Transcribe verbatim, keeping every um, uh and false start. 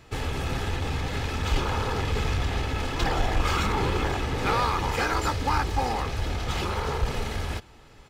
Ah, get on the platform!